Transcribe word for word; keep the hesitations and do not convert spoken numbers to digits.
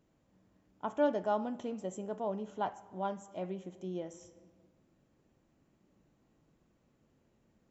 After all, the government claims that Singapore only floods once every fifty years